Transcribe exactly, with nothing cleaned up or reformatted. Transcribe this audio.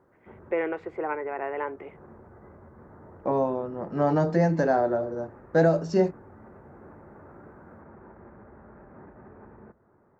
pero no sé si la van a llevar adelante. Oh, no, no, no estoy enterado, la verdad. Pero si es